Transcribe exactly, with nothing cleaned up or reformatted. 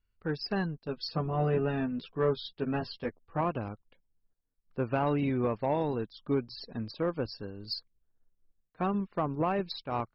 percent of Somaliland's gross domestic product, the value of all its goods and services, come from livestock